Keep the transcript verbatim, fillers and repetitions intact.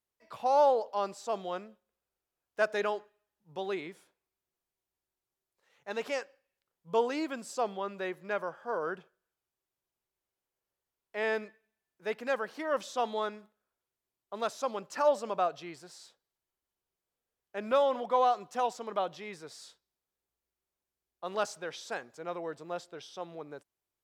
call on someone that they don't believe. And they can't believe in someone they've never heard. And they can never hear of someone unless someone tells them about Jesus. And no one will go out and tell someone about Jesus unless they're sent. In other words, unless there's someone that's